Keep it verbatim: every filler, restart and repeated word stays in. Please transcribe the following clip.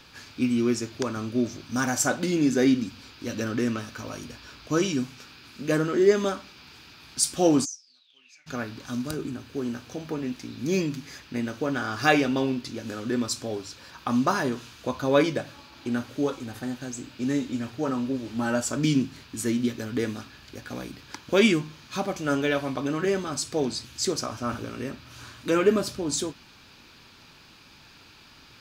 ili iweze kuwa na nguvu mara sabini zaidi ya Ganoderma ya kawaida. Kwa hiyo Ganoderma spores polysaccharide ambayo inakuwa ina component nyingi na inakuwa na high amount ya Ganoderma spores ambayo kwa kawaida inakuwa inafanya kazi ina, inakuwa na nguvu mara sabini zaidi ya Ganoderma ya kawaida. Kwa hiyo hapa tunaangalia kwamba Ganoderma spores sio sawa sawa na Ganoderma. Ganoderma spores sio